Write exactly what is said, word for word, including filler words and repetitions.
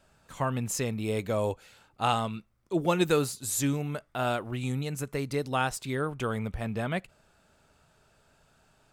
Carmen Sandiego. Um, one of those Zoom uh, reunions that they did last year during the pandemic.